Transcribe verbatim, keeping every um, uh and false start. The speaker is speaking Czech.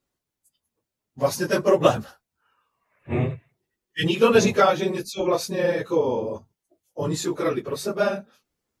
vlastně ten problém. Hmm. Nikdo neříká, že něco vlastně jako oni si ukradli pro sebe,